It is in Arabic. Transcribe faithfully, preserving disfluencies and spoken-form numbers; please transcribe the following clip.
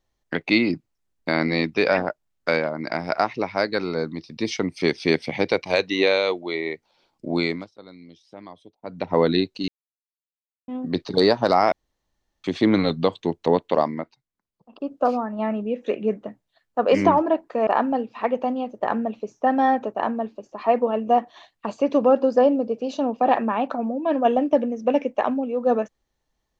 اكيد. يعني دي أه... يعني أه... احلى حاجه المديتيشن في في في حتت هاديه و... ومثلا مش سامع صوت حد حواليكي، مم. بتريح العقل في فيه من الضغط والتوتر عامه. أكيد طبعا، يعني بيفرق جدا. طب أنت امم عمرك تتأمل في حاجة تانية؟ تتأمل في السماء، تتأمل في السحاب، وهل ده حسيته برضو زي المديتيشن وفرق معاك عموما، ولا أنت بالنسبة لك التأمل يوجا بس؟